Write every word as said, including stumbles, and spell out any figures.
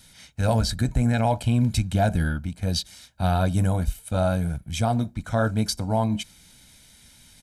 Oh, it's a good thing that all came together because, uh, you know, if uh, Jean-Luc Picard makes the wrong